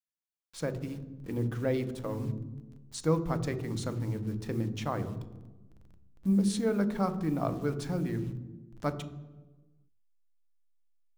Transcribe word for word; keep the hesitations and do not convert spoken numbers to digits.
said he, in a grave tone, still partaking something of the timid child. Monsieur le Cardinal will tell you that